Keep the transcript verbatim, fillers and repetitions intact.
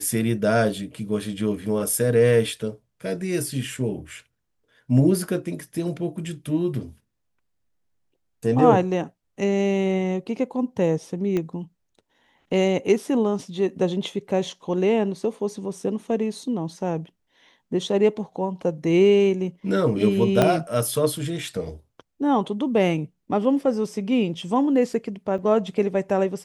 seriedade, que gosta de ouvir uma seresta. Cadê esses shows? Música tem que ter um pouco de tudo, entendeu? Olha, é, o que que acontece, amigo? É, esse lance de, da gente ficar escolhendo, se eu fosse você, eu não faria isso não, sabe? Deixaria por conta dele Não, eu vou dar e... a sua sugestão. Não, tudo bem. Mas vamos fazer o seguinte, vamos nesse aqui do pagode, que ele vai estar lá e você